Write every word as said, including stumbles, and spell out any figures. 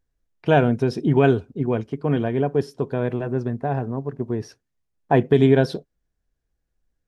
Claro, entonces igual, igual que con el águila, pues toca ver las desventajas, ¿no? Porque pues hay peligros,